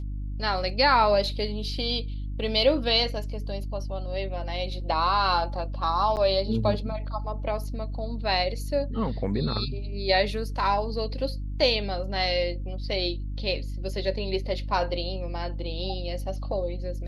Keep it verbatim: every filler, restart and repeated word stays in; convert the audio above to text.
Não, legal. Acho que a gente primeiro vê essas questões com a sua noiva, né? De data, tal. Aí a gente pode Uhum. marcar uma próxima conversa Não, combinado. e ajustar os outros temas, né? Não sei que, se você já tem lista de padrinho, madrinha, essas coisas.